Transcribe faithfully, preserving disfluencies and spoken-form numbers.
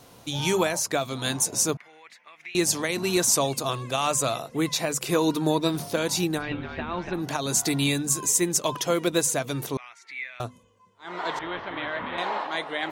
The U S government's support of the Israeli assault on Gaza, which has killed more than thirty-nine thousand Palestinians since October the seventh last year. I'm a Jewish American. My grandpa